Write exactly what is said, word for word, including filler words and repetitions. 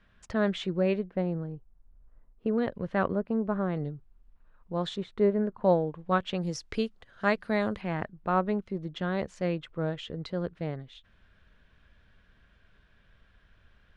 This time she waited vainly. He went without looking behind him, while she stood in the cold, watching his peaked, high-crowned hat bobbing through the giant sagebrush until it vanished.